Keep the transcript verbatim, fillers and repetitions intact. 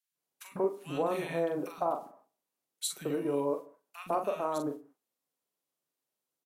Put one hand up so that your upper arm